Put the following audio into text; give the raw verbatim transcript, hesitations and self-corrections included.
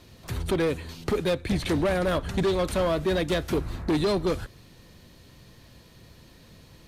so that put that piece can round out. You think I'm talking about? Then I got to the yoga.